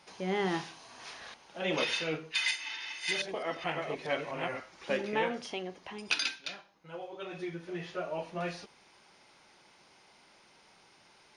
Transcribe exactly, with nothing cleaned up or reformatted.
Yeah. Anyway, so let's put our pancake out on our plate here. Mounting of the pancake. Yeah. Now what we're going to do to finish that off nice.